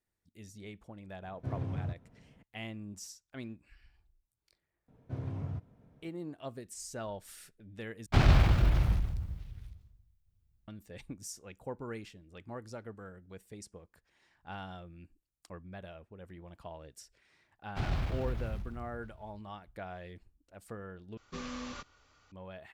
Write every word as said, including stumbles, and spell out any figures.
is Ye pointing that out problematic? And I mean, in and of itself, there is one things like corporations, like Mark Zuckerberg with Facebook, um, or Meta, whatever you want to call it, uh, or the Bernard Allnott guy for Moet